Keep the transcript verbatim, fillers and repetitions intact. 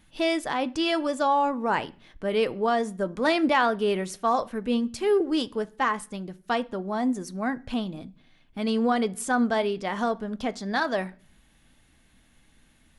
His idea was all right, but it was the blamed alligator's fault for being too weak with fasting to fight the ones as weren't painted, and he wanted somebody to help him catch another.